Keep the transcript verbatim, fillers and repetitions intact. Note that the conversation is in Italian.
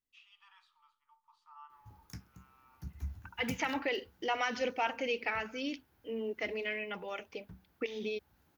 Diciamo che la maggior parte dei casi mh, terminano in aborti, quindi